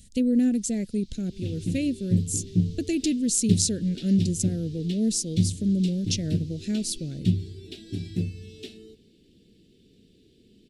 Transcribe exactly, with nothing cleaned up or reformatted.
They were not exactly popular favorites, but they did receive certain undesirable morsels from the more charitable housewife.